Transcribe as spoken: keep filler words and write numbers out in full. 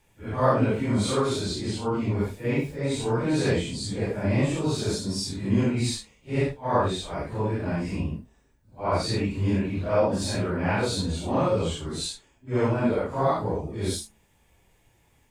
The Department of Human Services is working with faith-based organizations to get financial assistance to communities hit hardest by COVID nineteen. The Quad City Community Development Center in Madison is one of those groups. Yolanda Crockrell is